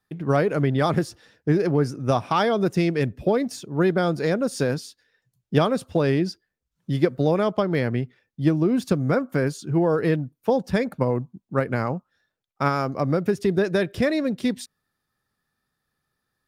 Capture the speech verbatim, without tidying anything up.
right? I mean, Giannis it was the high on the team in points, rebounds, and assists. Giannis plays. You get blown out by Miami. You lose to Memphis, who are in full tank mode right now. Um, a Memphis team that, that can't even keep